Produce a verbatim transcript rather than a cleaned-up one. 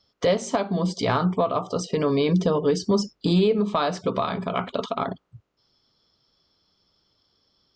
Deshalb muss die Antwort auf das Phänomen Terrorismus ebenfalls globalen Charakter tragen.